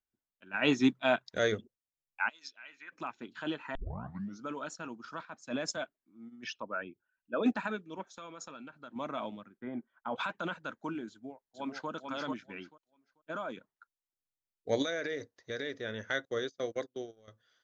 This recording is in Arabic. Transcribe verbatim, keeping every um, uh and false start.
اللي عايز يبقى أيوه. عايز عايز يطلع في يخلّي الحياة بالنسبة له أسهل وبيشرحها بسلاسة مش طبيعية. لو أنت حابب نروح سوا مثلًا نحضر مرّة أو مرّتين أو حتى نحضر كل أسبوع، هو مشوار القاهرة مش بعيد، إيه رأيك؟ والله يا ريت، يا ريت يعني حاجة كويسة وبرضه